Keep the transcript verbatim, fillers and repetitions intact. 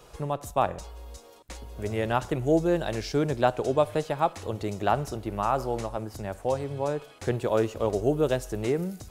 Nummer zwei. Wenn ihr nach dem Hobeln eine schöne glatte Oberfläche habt und den Glanz und die Maserung noch ein bisschen hervorheben wollt, könnt ihr euch eure Hobelreste nehmen